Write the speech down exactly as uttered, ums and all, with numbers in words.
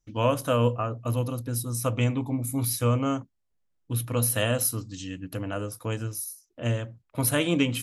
gosta a- as outras pessoas sabendo como funciona os processos de determinadas coisas, é, conseguem